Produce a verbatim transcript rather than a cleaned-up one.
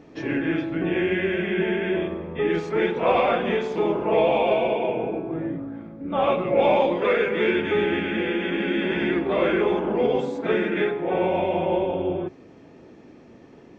Через дни испытаний суровых над Волгой великою русской рекой